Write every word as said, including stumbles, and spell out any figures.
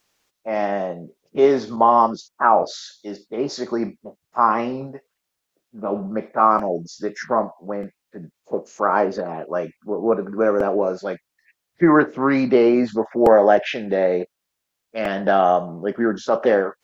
and his mom's house is basically behind the McDonald's that Trump went to put fries at, like what, what whatever that was, like two or three days before election day. And um, like we were just up there